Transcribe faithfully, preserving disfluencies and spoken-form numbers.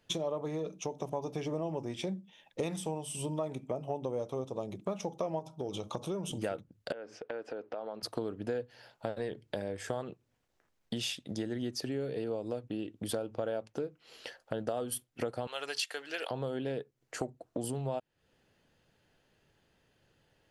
için arabayı çok da fazla tecrüben olmadığı için en sorunsuzundan gitmen, Honda veya Toyota'dan gitmen çok daha mantıklı olacak. Katılıyor musun bu Ya fikre? evet evet evet daha mantıklı olur. Bir de hani e, şu an iş gelir getiriyor. Eyvallah bir güzel para yaptı. Hani daha üst rakamlara da çıkabilir ama öyle çok uzun